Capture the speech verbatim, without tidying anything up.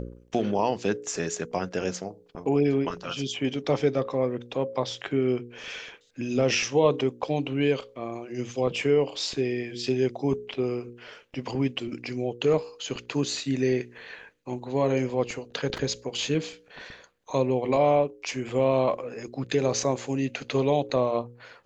Pour moi, en fait, c'est c'est pas intéressant. Enfin, Oui, c'est pas oui, je intéressant. suis tout à fait d'accord avec toi parce que la joie de conduire euh, une voiture, c'est c'est l'écoute euh, du bruit de- du moteur, surtout s'il est, donc voilà, une voiture très très sportive. Alors là, tu vas écouter la symphonie tout au long. T'as,